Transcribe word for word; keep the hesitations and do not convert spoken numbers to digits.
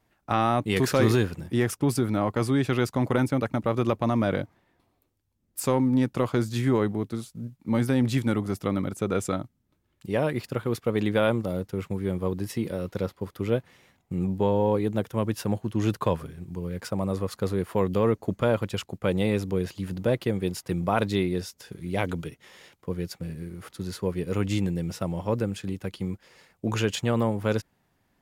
A I tutaj, ekskluzywny. I ekskluzywny. Okazuje się, że jest konkurencją tak naprawdę dla Panamery. Co mnie trochę zdziwiło i było to jest, moim zdaniem dziwny ruch ze strony Mercedesa. Ja ich trochę usprawiedliwiałem, ale to już mówiłem w audycji, a teraz powtórzę, bo jednak to ma być samochód użytkowy, bo jak sama nazwa wskazuje four-door, coupé, chociaż coupé nie jest, bo jest liftbackiem, więc tym bardziej jest jakby, powiedzmy w cudzysłowie, rodzinnym samochodem, czyli takim ugrzecznioną wersją